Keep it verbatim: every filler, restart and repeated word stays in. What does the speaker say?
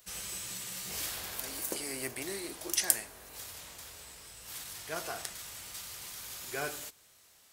E, e bine cu ce are? Gata. Gata.